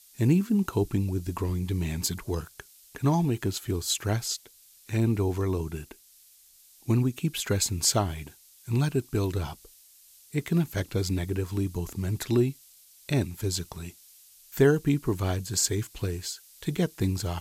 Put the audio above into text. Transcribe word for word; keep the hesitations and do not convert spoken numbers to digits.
and even coping with the growing demands at work can all make us feel stressed and overloaded. When we keep stress inside and let it build up, it can affect us negatively both mentally and physically. Therapy provides a safe place to get things off